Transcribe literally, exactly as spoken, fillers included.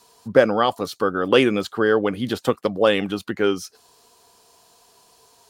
Ben Roethlisberger late in his career when he just took the blame just because